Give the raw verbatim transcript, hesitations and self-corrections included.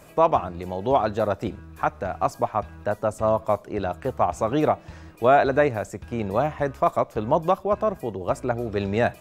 طبعا لموضوع الجراثيم حتى أصبحت تتساقط إلى قطع صغيرة، ولديها سكين واحد فقط في المطبخ وترفض غسله بالمياه